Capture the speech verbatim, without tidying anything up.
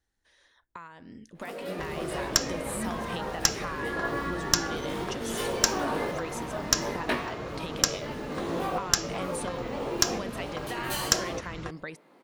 Um, recognize that the self-hate that I had was rooted in just racism that I had taken in. Um, and so once I did that, I started trying to embrace